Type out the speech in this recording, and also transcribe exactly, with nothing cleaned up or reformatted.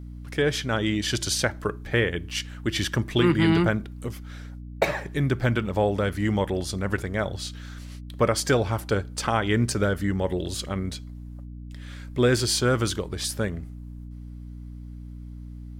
that is, it's just a separate page which is completely mm-hmm. independent of independent of all their view models and everything else. But I still have to tie into their view models, and Blazor Server's got this thing